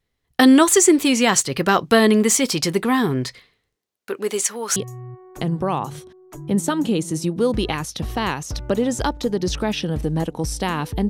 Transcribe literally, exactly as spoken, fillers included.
and not as enthusiastic about burning the city to the ground. But with his horse and broth. In some cases, you will be asked to fast, but it is up to the discretion of the medical staff and